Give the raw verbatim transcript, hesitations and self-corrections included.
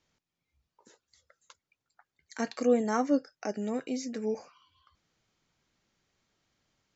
открой навык одно из двух